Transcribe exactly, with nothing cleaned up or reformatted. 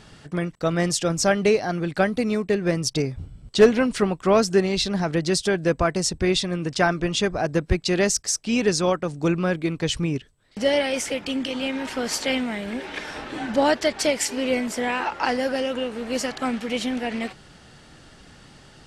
commenced on Sunday and will continue till Wednesday. Children from across the nation have registered their participation in the championship at the picturesque ski resort of Gulmarg in Kashmir. इधर ice skating के लिए मैं first time I हूँ. बहुत अच्छा experience रहा अलग अलग लोगों के साथ कंपटीशन करने.